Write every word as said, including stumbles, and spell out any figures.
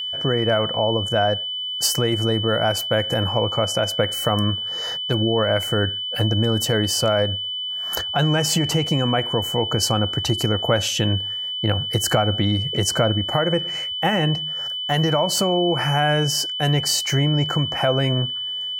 separate out all of that slave labor aspect and Holocaust aspect from the war effort and the military side, unless you're taking a micro focus on a particular question, you know, it's got to be it's got to be part of it. And and it also has an extremely compelling